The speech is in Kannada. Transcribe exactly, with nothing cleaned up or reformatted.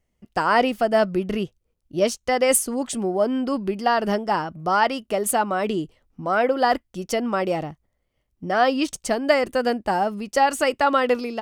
ತಾರೀಫದ ಬಿಡ್ರಿ ಎಷ್ಟರೇ ಸೂಕ್ಷ್ಮ್ ಒಂದೂ ಬಿಡ್ಲಾರ್ದ್ಹಂಗ ಬಾರೀಕ್ ಕೆಲ್ಸಾ ಮಾಡಿ ಮಾಡುಲಾರ್ ಕಿಚನ್ ಮಾಡ್ಯಾರ, ನಾ ಇಷ್ಟ್ ಛಂದ ಇರ್ತದಂತ ವಿಚಾರ್ ಸೈತ ಮಾಡಿರ್ಲಿಲ್ಲ.